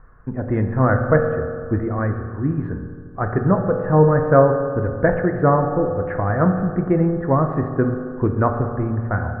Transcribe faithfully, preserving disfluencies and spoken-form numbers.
At the entire question with the eyes of reason, I could not but tell myself that a better example of a triumphant beginning to our system could not have been found.